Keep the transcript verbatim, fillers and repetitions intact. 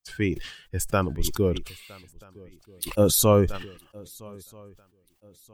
feet. His stand-up was good. Uh, so.